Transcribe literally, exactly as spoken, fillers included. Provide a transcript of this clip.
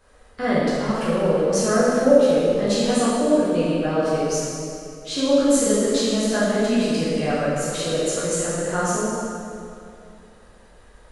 And, after all, it was her own fortune, and she has a horde of needy relatives. She will consider that she has done her duty to the Gowricks if she lets Chris have the castle.